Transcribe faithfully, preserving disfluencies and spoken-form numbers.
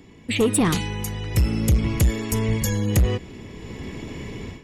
谁讲？